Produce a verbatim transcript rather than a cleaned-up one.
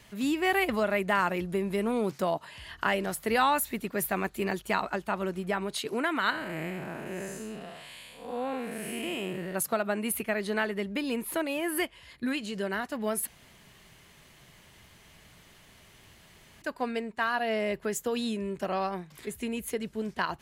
vivere e vorrei dare il benvenuto ai nostri ospiti questa mattina al, tia- al tavolo di Diamoci una mano. La scuola bandistica regionale del Bellinzonese, Luigi Donato, buon commentare questo intro, questo inizio di puntata.